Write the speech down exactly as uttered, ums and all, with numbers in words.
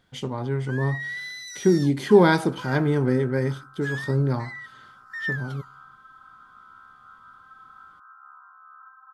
是吧？就是什么 Q 以 Q S 排名为为就是衡量，是吧？